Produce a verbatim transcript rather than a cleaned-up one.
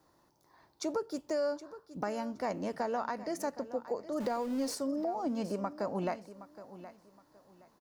Cuba kita bayangkan ya, kalau ada satu pokok tu daunnya semuanya dimakan ulat.